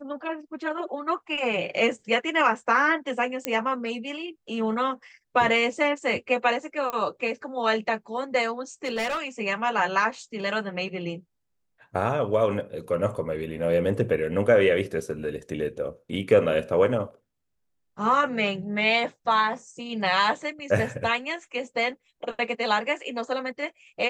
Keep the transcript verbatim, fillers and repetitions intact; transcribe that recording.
nunca has escuchado uno que es, ya tiene bastantes años, se llama Maybelline y uno parece se- que parece que, que es como el tacón de un stilero y se llama la lash stilero de Maybelline. Ah, wow, conozco Maybelline, obviamente, pero nunca había visto ese el del estileto. ¿Y qué onda? ¿Está bueno? Ah, me, me fascina. Hace mis pestañas que estén requete largas y no solamente